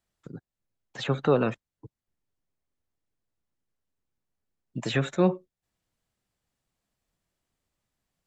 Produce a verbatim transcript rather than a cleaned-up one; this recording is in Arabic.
انت شفته ولا مش؟ انت شفته؟